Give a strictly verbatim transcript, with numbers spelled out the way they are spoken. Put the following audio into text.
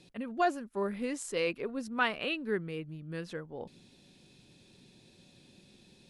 And it wasn't for his sake, it was my anger made me miserable.